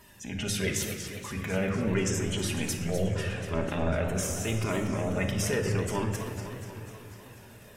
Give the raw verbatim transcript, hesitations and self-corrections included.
Interest rates quicker, who raises interest rates more, but uh, at the same time, uh, like you said, you know,